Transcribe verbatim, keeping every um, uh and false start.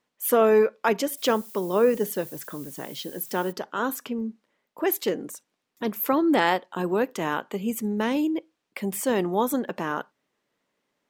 So I just jumped below the surface conversation and started to ask him questions. And from that, I worked out that his main concern wasn't about